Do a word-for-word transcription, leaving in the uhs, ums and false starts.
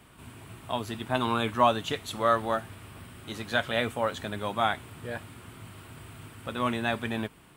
Obviously, depending on how dry the chips were, were is exactly how far it's going to go back. Yeah. But they've only now been in a